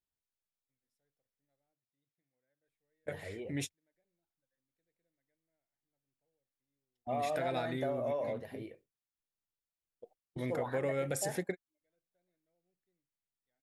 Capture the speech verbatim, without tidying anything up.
نسيطر فيما بعد فيه مرعبة شوية. ده حقيقة. مش لمجالنا احنا، لان كده كده مجالنا احنا بنطور فيه اه لا وبنشتغل لا انت عليه اه اه دي وبنكبره حقيقة. بص هو وبنكبره عندك بس انت. فكرة مجالات تانية ان هو ممكن يعني